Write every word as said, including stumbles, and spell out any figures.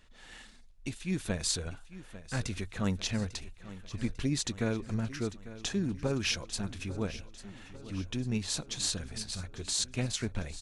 If you, fair sir, out of your kind charity, would be pleased to go a matter of two bow shots out of your way, you would do me such a service as I could scarce repay.